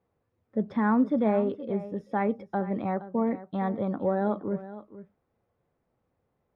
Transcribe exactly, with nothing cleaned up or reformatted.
The town today is the site of an airport and an oil refinery.